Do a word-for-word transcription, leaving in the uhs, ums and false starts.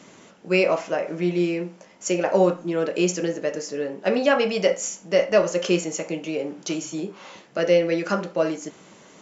way of like really saying like, oh, you know, the A student is the better student. I mean, yeah, maybe that's that that was the case in secondary and J C, but then when you come to poly, it's